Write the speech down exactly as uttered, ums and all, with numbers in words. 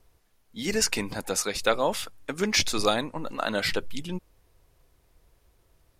Jedes Kind hat das Recht darauf, erwünscht zu sein und an einer stabilen